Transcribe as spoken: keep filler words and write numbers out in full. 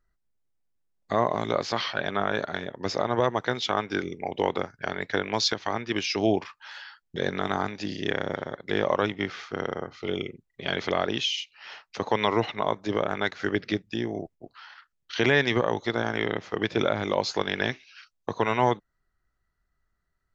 اه اه لا صح، انا بس انا بقى ما كانش عندي الموضوع ده، يعني كان المصيف عندي بالشهور، لان انا عندي آه، ليا قرايبي في في ال- يعني في العريش، فكنا نروح نقضي بقى هناك في بيت جدي وخلاني بقى وكده، يعني في بيت الاهل اصلا هناك، فكنا نقعد